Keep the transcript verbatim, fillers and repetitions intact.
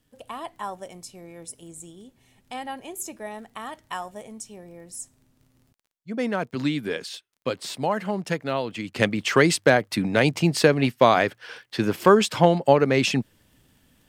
At Alva Interiors A Z and on Instagram at Alva Interiors. You may not believe this, but smart home technology can be traced back to nineteen seventy-five to the first home automation